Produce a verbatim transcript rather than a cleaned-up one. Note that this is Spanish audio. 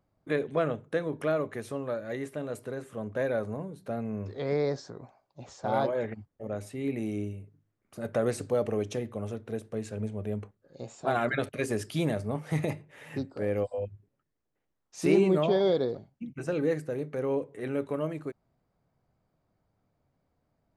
Eh, bueno, tengo claro que son la- ahí están las tres fronteras, ¿no? Están Eso, Paraguay, exacto, Argentina, Brasil y o sea, tal vez se puede aprovechar y conocer tres países al mismo tiempo. Bueno, al exacto. menos tres esquinas, ¿no? Sí, co- Pero sí, sí, muy no, chévere. empezar el viaje está bien, pero en lo económico